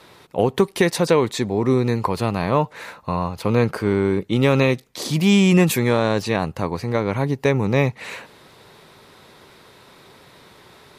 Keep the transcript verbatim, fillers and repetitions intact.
어떻게 찾아올지 모르는 거잖아요. 어, 저는 그 인연의 길이는 중요하지 않다고 생각을 하기 때문에